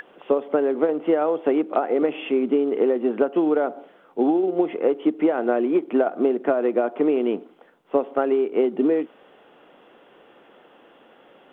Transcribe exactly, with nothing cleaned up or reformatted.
Sostna l-gvern tiegħu se jibqa' imexxi din il-leġislatura u hu mhux qed jippjana li jitlaq mill-kariga kmieni. Sostna li d-dmir